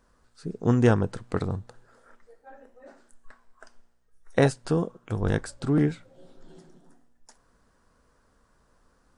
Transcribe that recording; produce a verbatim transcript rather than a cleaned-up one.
¿sí? Un diámetro, perdón. Esto lo voy a extruir.